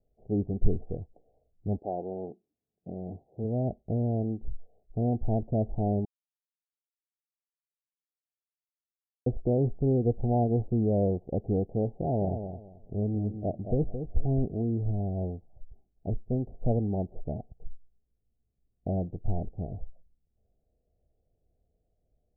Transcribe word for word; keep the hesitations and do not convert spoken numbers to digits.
sleeping picture. No problem uh, for that. And my own podcast time. Let's go through the filmography of Akira Kurosawa. And at this point, we have, I think, seven months left of the podcast.